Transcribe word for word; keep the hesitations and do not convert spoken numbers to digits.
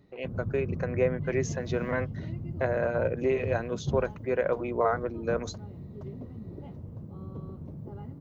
امبابي اللي كان جاي من باريس سان جيرمان، آه ليه يعني أسطورة كبيرة قوي وعامل مست...